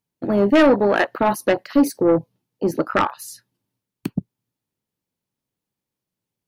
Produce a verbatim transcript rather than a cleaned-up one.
Available at Prospect High School is lacrosse.